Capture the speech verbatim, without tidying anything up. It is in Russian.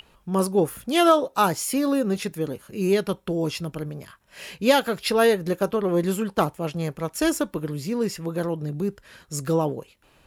Мозгов не дал, а силы на четверых. И это точно про меня. Я, как человек, для которого результат важнее процесса, погрузилась в огородный быт с головой.